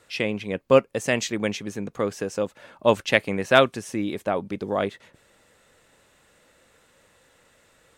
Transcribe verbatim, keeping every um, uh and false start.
changing it. But essentially, when she was in the process of, of checking this out to see if that would be the right